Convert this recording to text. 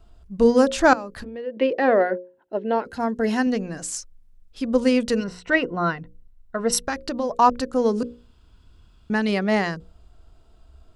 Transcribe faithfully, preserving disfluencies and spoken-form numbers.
Boulatruelle committed the error of not comprehending this. He believed in the straight line, a respectable optical illusion. Many a man